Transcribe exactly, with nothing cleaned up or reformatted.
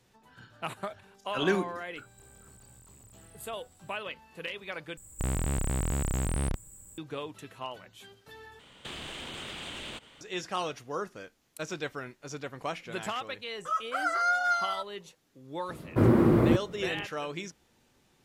Alrighty. So, by the way, today we got a good to go to college. Is college worth it? That's a different. That's a different question. The topic actually. is: Is college worth it? Nailed the that, intro. He's